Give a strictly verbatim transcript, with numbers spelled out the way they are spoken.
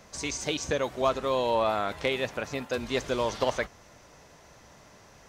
Sí, seis cero cuatro, uh, Keires presenta en diez de los doce.